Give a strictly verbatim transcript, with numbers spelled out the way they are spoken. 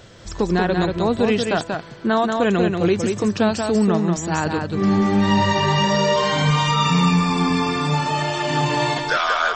Narodnog pozorišta na otvorenom policijskom času u Novom Sadu.